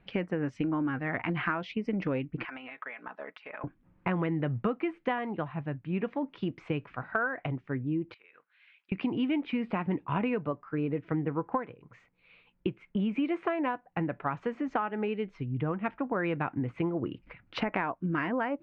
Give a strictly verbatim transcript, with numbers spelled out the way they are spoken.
kids as a single mother and how she's enjoyed becoming a grandmother too. And when the book is done, you'll have a beautiful keepsake for her and for you too. You can even choose to have an audiobook created from the recordings. It's easy to sign up and the process is automated so you don't have to worry about missing a week. Check out my life